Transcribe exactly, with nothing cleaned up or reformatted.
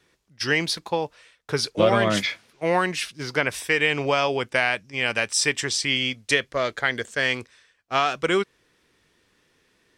dreamsicle because orange, orange orange is going to fit in well with that, you know, that citrusy dip uh, kind of thing. Uh, but it was